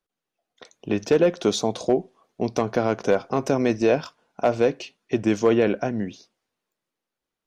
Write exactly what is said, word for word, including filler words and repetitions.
Les dialectes centraux ont un caractère intermédiaire avec et des voyelles à muies.